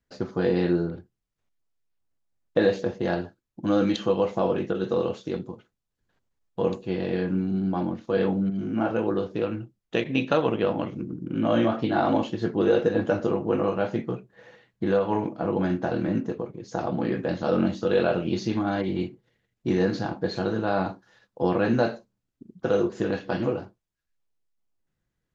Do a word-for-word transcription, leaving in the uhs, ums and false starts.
que fue el, el especial, uno de mis juegos favoritos de todos los tiempos, porque, mm, vamos, fue un- una revolución técnica, porque, vamos, no imaginábamos que se pudiera tener tantos buenos gráficos, y luego argumentalmente, porque estaba muy bien pensado, una historia larguísima y, y densa, a pesar de la horrenda traducción española.